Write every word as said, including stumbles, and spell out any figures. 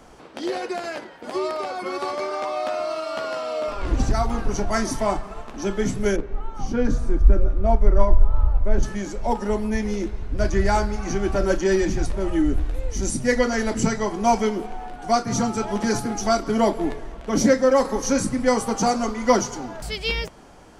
Jeden! Witamy do góry! Chciałbym, proszę Państwa, żebyśmy wszyscy w ten nowy rok weszli z ogromnymi nadziejami i żeby te nadzieje się spełniły. Wszystkiego najlepszego w nowym dwa tysiące dwudziestym czwartym roku. Do siego roku wszystkim białostoczanom i gościom.